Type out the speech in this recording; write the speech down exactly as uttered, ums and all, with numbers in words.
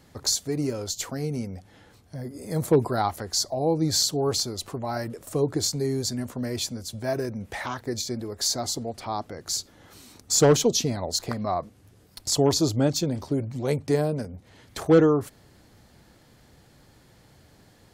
videos, training, uh, infographics, all these sources provide focused news and information that's vetted and packaged into accessible topics. Social channels came up. Sources mentioned include LinkedIn and Twitter.